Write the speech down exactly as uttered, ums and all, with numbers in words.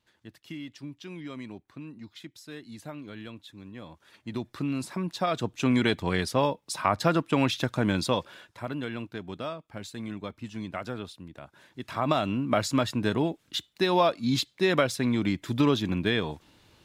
특히 중증 위험이 높은 육십 세 이상 연령층은요, 이 높은 삼 차 접종률에 더해서 사 차 접종을 시작하면서 다른 연령대보다 발생률과 비중이 낮아졌습니다. 다만 말씀하신 대로 십 대와 이십 대의 발생률이 두드러지는데요.